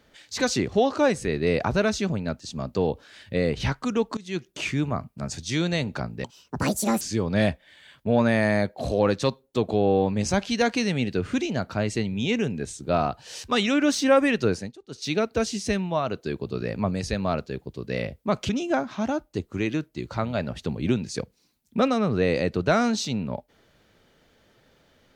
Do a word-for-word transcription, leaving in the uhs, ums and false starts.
しかし法改正で新しい法になってしまうと、えー、ひゃくろくじゅうきゅうまんなんですよ。じゅうねんかんで倍違うですよね。もうね、これちょっとこう目先だけで見ると不利な改正に見えるんですが、まあいろいろ調べるとですね、ちょっと違った視線もあるということで、まあ目線もあるということで、まあ国が払ってくれるっていう考えの人もいるんですよ。まあなので、えっと男子の